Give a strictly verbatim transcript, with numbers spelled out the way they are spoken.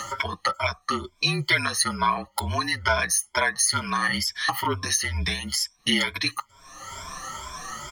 Rota Atu Internacional, Comunidades Tradicionais Afrodescendentes e Agrícolas.